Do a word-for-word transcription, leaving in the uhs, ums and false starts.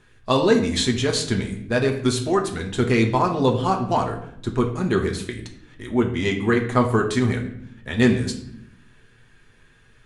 A lady suggests to me that if the sportsman took a bottle of hot water to put under his feet, it would be a great comfort to him. And in this